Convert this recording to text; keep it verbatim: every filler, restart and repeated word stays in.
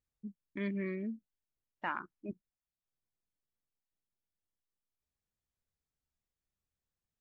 Uhum, tá.